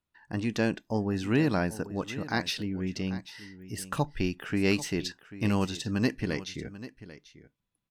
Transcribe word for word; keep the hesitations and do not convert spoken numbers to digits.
And you don't always realize that what you're actually reading is copy created in order to manipulate you.